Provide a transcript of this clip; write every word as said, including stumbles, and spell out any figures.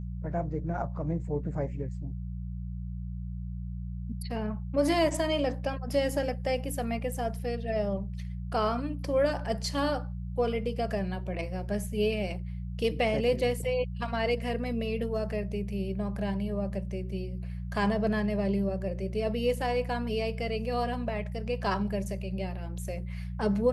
But आप देखना upcoming four to five years में। अच्छा, मुझे ऐसा नहीं लगता। मुझे ऐसा लगता है कि समय के साथ फिर अ, काम थोड़ा अच्छा क्वालिटी का करना पड़ेगा। बस ये है कि पहले एग्जैक्टली। जैसे हमारे घर में मेड हुआ करती थी, नौकरानी हुआ करती थी, खाना बनाने वाली हुआ करती थी, अब ये सारे काम एआई करेंगे और हम बैठ करके काम कर सकेंगे आराम से। अब वो